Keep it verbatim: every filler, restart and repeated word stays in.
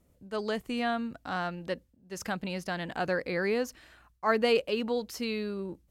the lithium um, that this company has done in other areas, are they able to